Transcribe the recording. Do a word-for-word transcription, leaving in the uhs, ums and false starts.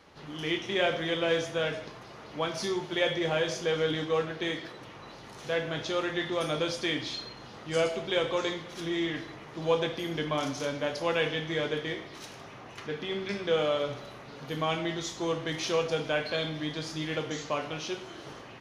lately I've realized that once you play at the highest level, you got to take that maturity to another stage. You have to play accordingly to what the team demands, and that's what I did the other day. The team didn't uh, demand me to score big shots at that time. We just needed a big partnership.